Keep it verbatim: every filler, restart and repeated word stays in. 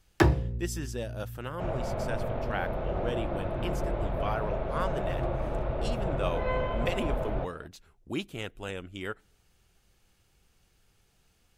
This is a, a phenomenally successful track already went instantly viral on the net, even though many of the words, we can't play them here,